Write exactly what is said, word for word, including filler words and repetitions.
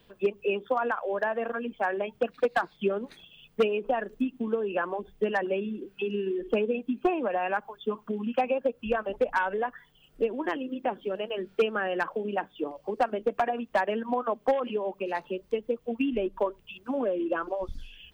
También eso a la hora de realizar la interpretación de ese artículo, digamos, de la ley mil seiscientos veintiséis, ¿verdad?, de la función pública, que efectivamente habla de una limitación en el tema de la jubilación, justamente para evitar el monopolio o que la gente se jubile y continúe, digamos,